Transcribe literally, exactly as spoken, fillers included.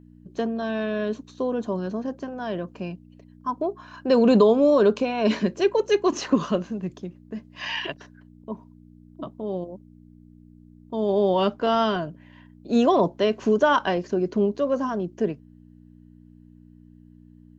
둘째 날 숙소를 정해서 셋째 날 이렇게 하고. 근데 우리 너무 이렇게 찔꼬 찔꼬 치고 가는 느낌인데. 어, 어, 어, 어, 약간 이건 어때? 구자, 아니 저기 동쪽에서 한 이틀 있고